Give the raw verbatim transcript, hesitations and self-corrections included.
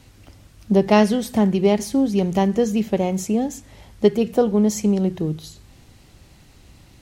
De casos tan diversos i amb tantes diferències, detecta algunes similituds.